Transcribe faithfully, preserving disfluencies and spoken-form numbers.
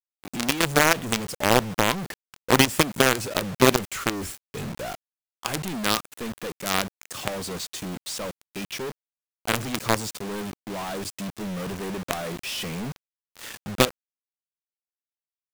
any of that? Do you think it's all bunk? Or do you think there's a bit of truth in that? I do not think that God calls us to self-hatred. I don't think he calls us to live lives deeply motivated by shame. But